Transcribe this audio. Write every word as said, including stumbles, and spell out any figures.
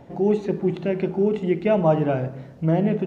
coach से पूछता है कि कोच ये क्या माजरा है, मैंने तो